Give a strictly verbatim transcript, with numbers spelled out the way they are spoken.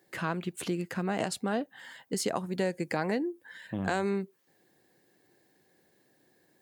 kam die Pflegekammer erstmal, ist ja auch wieder gegangen. Mhm. Ähm,